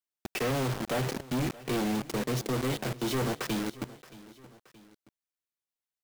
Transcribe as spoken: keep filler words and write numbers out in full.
cœur battu et ont été restaurés à plusieurs reprises.